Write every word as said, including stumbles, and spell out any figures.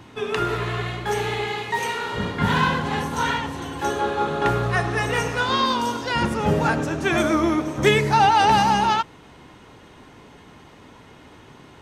To do because